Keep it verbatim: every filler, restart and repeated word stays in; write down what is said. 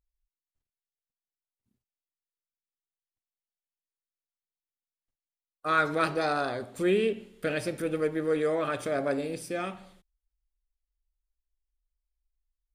Ah, guarda, qui per esempio dove vivo io ora, cioè a Valencia,